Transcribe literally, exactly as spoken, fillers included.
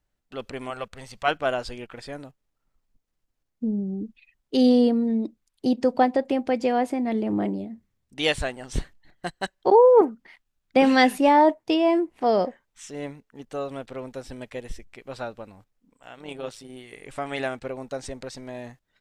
lo primo- lo principal para seguir creciendo. Mm. ¿Y, mm, ¿y tú cuánto tiempo llevas en Alemania? Diez años. ¡Uh! Demasiado tiempo. Sí, y todos me preguntan si me quieres, si que- o sea, bueno, amigos y familia me preguntan siempre si me,